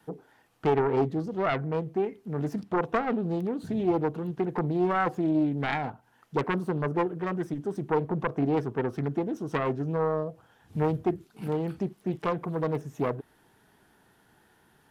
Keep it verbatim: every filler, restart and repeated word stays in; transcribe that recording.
pero ellos realmente no les importa a los niños si el otro no tiene comida, si nada. Ya cuando son más grandecitos sí pueden compartir eso, pero ¿sí me entiendes? O sea, ellos no, no, no identifican como la necesidad de